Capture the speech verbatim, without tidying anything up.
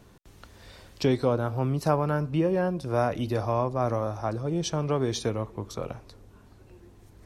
جایی که آدم‌ها می‌توانند بیایند و ایده‌ها و راه حل‌هایشان را به اشتراک بگذارند.